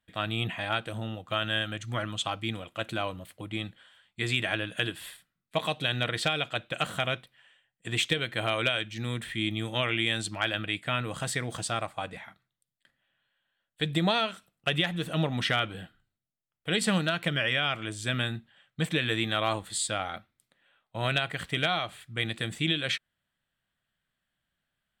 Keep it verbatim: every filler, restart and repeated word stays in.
البريطانيين حياتهم، وكان مجموع المصابين والقتلى والمفقودين يزيد على الألف، فقط لأن الرسالة قد تأخرت إذ اشتبك هؤلاء الجنود في نيو أورليانز مع الأمريكان وخسروا خسارة فادحة. في الدماغ قد يحدث أمر مشابه، فليس هناك معيار للزمن مثل الذي نراه في الساعة، وهناك اختلاف بين تمثيل الأشخاص